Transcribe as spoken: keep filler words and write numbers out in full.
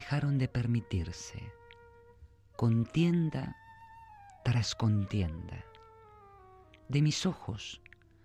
dejaron de permitirse contienda tras contienda. De mis ojos